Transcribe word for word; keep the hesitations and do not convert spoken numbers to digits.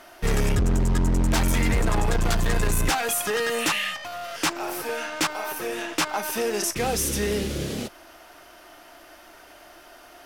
Backseat in the whip, I feel disgusted. I feel, I feel, I feel disgusted.